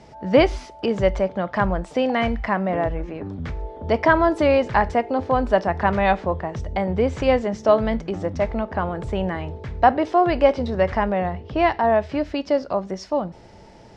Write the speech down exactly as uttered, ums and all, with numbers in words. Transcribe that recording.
This is a Tecno Camon C nine camera review. The Camon series are Tecno phones that are camera focused, and this year's installment is the Tecno Camon C nine. But before we get into the camera, here are a few features of this phone.